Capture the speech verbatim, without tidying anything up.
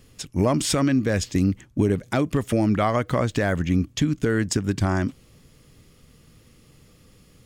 lump sum investing would have outperformed dollar cost averaging two-thirds of the time.